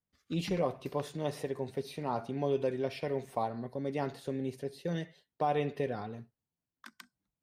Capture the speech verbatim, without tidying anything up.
I cerotti possono essere confezionati in modo da rilasciare un farmaco mediante somministrazione parenterale.